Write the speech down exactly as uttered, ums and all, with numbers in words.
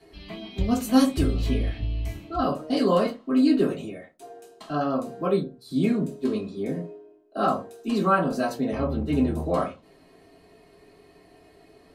What's that doing here? Oh, hey Lloyd, what are you doing here? Uh, what are you doing here? Oh, these rhinos asked me to help them dig a new quarry.